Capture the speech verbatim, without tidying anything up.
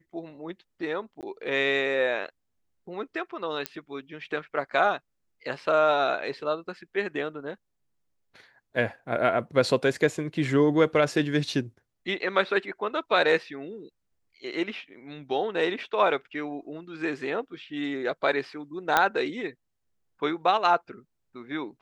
por muito tempo, é... por muito tempo não, né? Tipo, de uns tempos pra cá, essa... esse lado tá se perdendo, né? É, a, a, o pessoal tá esquecendo que jogo é pra ser divertido. E, é, mas só que quando aparece um, eles, um bom, né? Ele estoura, porque o- um dos exemplos que apareceu do nada aí foi o Balatro, tu viu?